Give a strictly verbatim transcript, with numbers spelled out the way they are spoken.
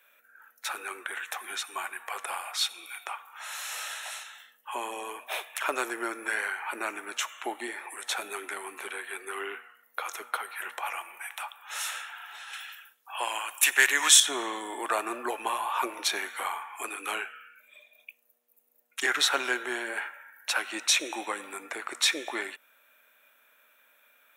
찬양대를 통해서 많이 받았습니다. 어, 하나님의 은혜, 하나님의 축복이 우리 찬양대원들에게 늘 가득하기를 바랍니다. 어, 디베리우스라는 로마 황제가 어느 날 예루살렘에 자기 친구가 있는데 그 친구에게